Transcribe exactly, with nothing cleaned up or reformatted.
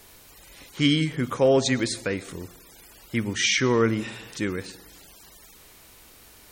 He who calls you is faithful. He will surely do it.